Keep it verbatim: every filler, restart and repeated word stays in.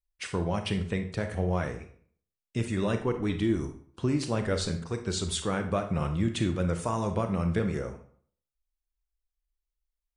for watching Think Tech Hawaii. If you like what we do, please like us and click the subscribe button on YouTube and the follow button on Vimeo.